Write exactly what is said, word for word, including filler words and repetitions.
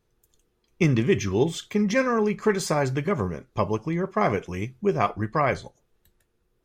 Individuals can generally criticize the government, publicly or privately, without reprisal.